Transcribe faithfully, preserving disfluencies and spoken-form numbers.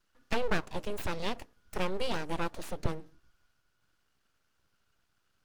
Hainbat ekintzaileek tranbia geratu zuten.